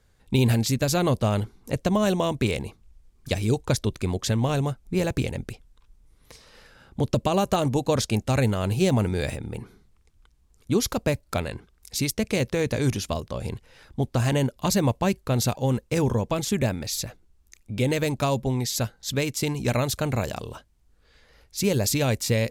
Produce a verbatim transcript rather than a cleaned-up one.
Niinhän sitä sanotaan, että maailma on pieni ja hiukkastutkimuksen maailma vielä pienempi. Mutta palataan Bugorskin tarinaan hieman myöhemmin. Juska Pekkanen siis tekee töitä Yhdysvaltoihin, mutta hänen asemapaikkansa on Euroopan sydämessä, Geneven kaupungissa, Sveitsin ja Ranskan rajalla. Siellä sijaitsee